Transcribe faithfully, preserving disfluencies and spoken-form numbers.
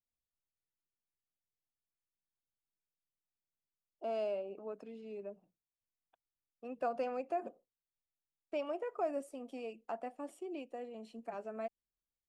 É, o outro gira. Então tem muita, tem muita coisa assim que até facilita a gente em casa, mas